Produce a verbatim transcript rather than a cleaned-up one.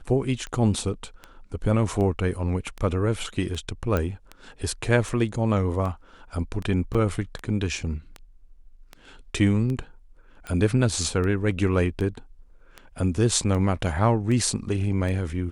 For each concert, the pianoforte on which Paderewski is to play is carefully gone over and put in perfect condition, tuned, and if necessary regulated, and this no matter how recently he may have used